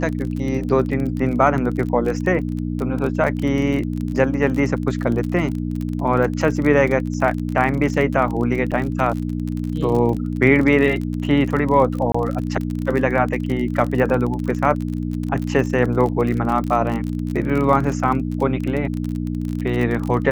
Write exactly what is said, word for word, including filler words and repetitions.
था क्योंकि दो तीन दिन बाद हम लोग के कॉलेज थे, तो हमने सोचा कि जल्दी जल्दी सब कुछ कर लेते हैं और अच्छा से भी रहेगा। टाइम भी सही था, होली का टाइम था, तो भीड़ भी थी थोड़ी बहुत और अच्छा भी लग रहा था कि काफ़ी ज़्यादा लोगों के साथ अच्छे से हम लोग होली मना पा रहे हैं। फिर वहाँ से शाम को निकले, फिर होटल